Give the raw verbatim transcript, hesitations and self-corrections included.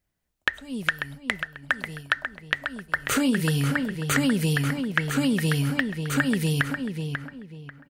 Preview. Preview. Preview. Preview. Preview. Preview. Preview. Preview. Preview. Preview.